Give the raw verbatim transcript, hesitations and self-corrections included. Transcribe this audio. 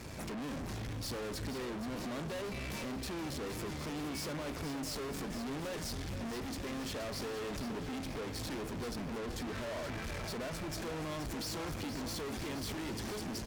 afternoon. So it's considered Monday and Tuesday for clean, semi-clean surf at the inlets, and maybe Spanish House areas and the beach breaks too if it doesn't blow too hard. So that's what's going on for surf. Keeping Surf Cam three. It's Christmas